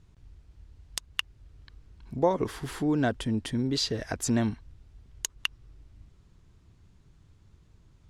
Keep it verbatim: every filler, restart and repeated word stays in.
Ball fufuo na tuntum bi hyɛ atena mu.